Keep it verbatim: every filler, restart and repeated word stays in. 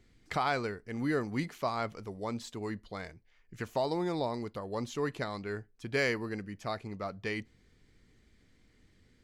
Kyler, and we are in week five of the One Story Plan. If you're following along with our One Story calendar, today we're going to be talking about day